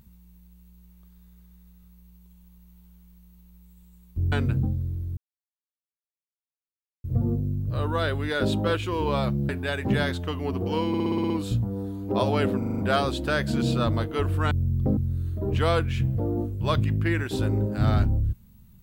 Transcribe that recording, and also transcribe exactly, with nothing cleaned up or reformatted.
And all right, we got a special uh, Daddy Jack's Cooking with the Blues, all the way from Dallas, Texas. Uh, my good friend Judge Lucky Peterson. Uh,